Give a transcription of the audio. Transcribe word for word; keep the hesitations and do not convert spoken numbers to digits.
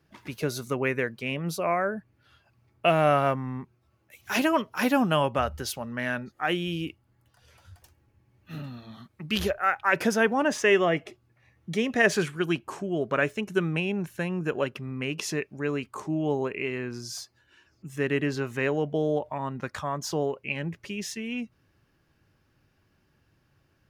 because of the way their games are. Um, I don't, I don't know about this one, man. I, because I, because I want to say like Game Pass is really cool, but I think the main thing that like makes it really cool is that it is available on the console and P C.